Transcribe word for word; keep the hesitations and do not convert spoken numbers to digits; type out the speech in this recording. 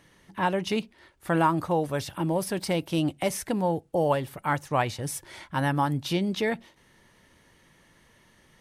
allergy for long COVID. I'm also taking Eskimo oil for arthritis, and I'm on ginger,